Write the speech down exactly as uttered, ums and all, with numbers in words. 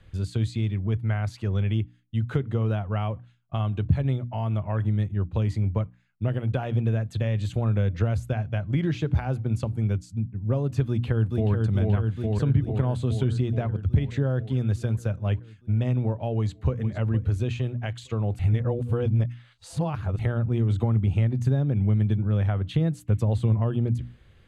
is associated with masculinity. You could go that route, um, depending on the argument you're placing, but I'm not going to dive into that today. I just wanted to address that that leadership has been something that's relatively carried forward to men. Now, some people can also associate that with the patriarchy in the sense that like men were always put in every position external to and so apparently it was going to be handed to them and women didn't really have a chance. That's also an argument.